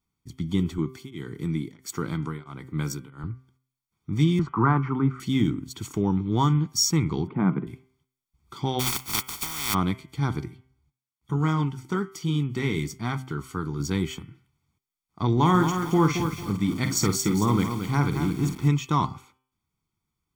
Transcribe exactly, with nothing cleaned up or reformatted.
begin to appear in the extraembryonic mesoderm. These gradually fuse to form one single cavity, called the embryonic cavity. Around thirteen days after fertilization, a large portion of the exocoelomic cavity is pinched off.